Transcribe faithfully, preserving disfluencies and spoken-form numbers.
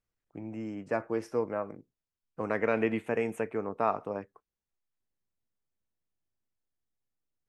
Quindi già questo mi ha- è una grande differenza che ho notato, ecco.